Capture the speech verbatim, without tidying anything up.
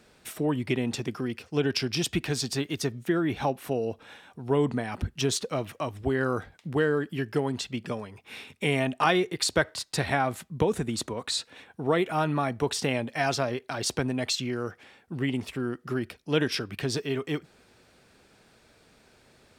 before you get into the Greek literature, just because it's a, it's a very helpful roadmap just of, of where, where you're going to be going. And I expect to have both of these books right on my book stand as I, I spend the next year reading through Greek literature, because it, it